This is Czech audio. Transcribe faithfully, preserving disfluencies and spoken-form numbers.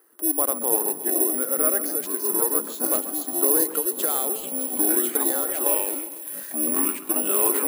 Půlmaraton. Děkuji. Radek se ještě chce zeptat. Kovi, kovi, čau. Kovi, čau.